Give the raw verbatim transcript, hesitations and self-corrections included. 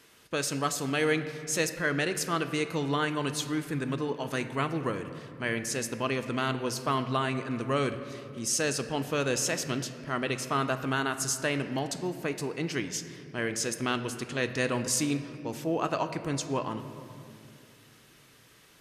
Spokesperson Russell Meiring says paramedics found a vehicle lying on its roof in the middle of a gravel road. Meiring says the body of the man was found lying in the road. He says upon further assessment, paramedics found that the man had sustained multiple fatal injuries. Meiring says the man was declared dead on the scene, while four other occupants were unharmed.